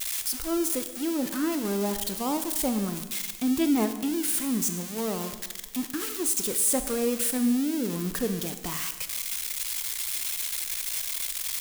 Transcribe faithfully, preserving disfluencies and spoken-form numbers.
Suppose that you and I were left of all the family and didn't have any friends in the world, and I was to get separated from you and couldn't get back.